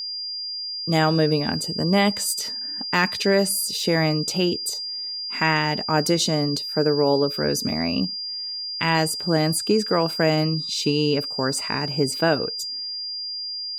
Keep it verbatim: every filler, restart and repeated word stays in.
Now moving on to the next actress, Sharon Tate had auditioned for the role of Rosemary. As Polanski's girlfriend, she, of course, had his vote.